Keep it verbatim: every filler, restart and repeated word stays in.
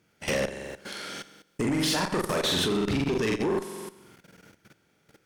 head. They make sacrifices for the people they work for.